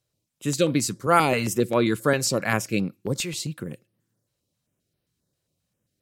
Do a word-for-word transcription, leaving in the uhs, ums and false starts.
Just don't be surprised if all your friends start asking, "What's your secret?"